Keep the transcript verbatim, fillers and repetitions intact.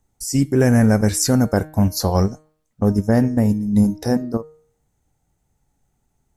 Possibile nella versione per console, lo divenne in Nintendo